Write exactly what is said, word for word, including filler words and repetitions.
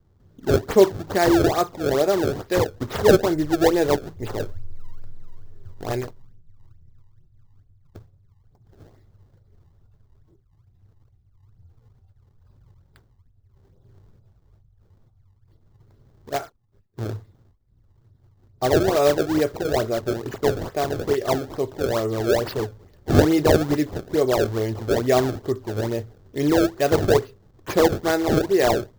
Ya çok hikayeli atmıyorlar ama işte zaten birbirlerine rakipmişler. Yani ya adamlar arada bir yapıyorlar zaten. üç dört tane şey alıp sokuyorlar böyle ya şey. Aniden biri tutuyor bazı oyuncular. Yalnız kurtuyor. Hani ünlü ya da şey. Showman vardı ya.